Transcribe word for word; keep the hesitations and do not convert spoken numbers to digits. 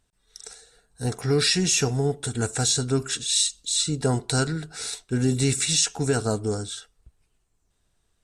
Un clocher surmonte la façade occidentale de l'édifice couvert d'ardoises.